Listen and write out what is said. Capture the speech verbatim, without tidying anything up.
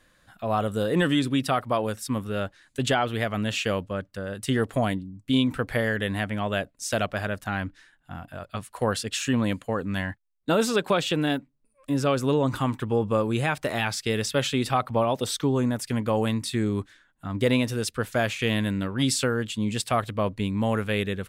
a lot of the interviews we talk about with some of the, the jobs we have on this show. But uh, to your point, being prepared and having all that set up ahead of time, uh, of course, extremely important there. Now, this is a question that is always a little uncomfortable, but we have to ask it, especially you talk about all the schooling that's going to go into um, getting into this profession and the research, and you just talked about being motivated.